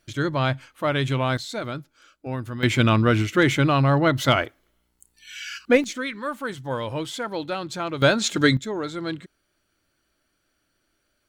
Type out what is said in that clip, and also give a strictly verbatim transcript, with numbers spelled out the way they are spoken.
by Friday, July seventh. More information on registration on our website. Main Street Murfreesboro hosts several downtown events to bring tourism and